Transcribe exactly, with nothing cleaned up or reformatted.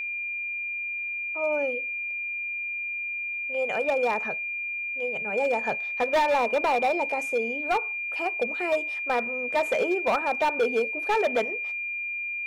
Ôi, nghe nổi da gà thật. Nghe nhạc nổi da gà thật. Thật ra là cái bài đấy là ca sĩ gốc hát cũng hay, mà ca sĩ Võ Hà Trâm biểu diễn cũng khá là đỉnh.